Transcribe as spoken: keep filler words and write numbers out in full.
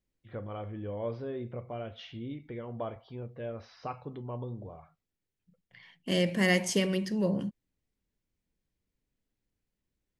Dica maravilhosa, ir para Paraty, pegar um barquinho até Saco do Mamanguá. É, Paraty é muito bom.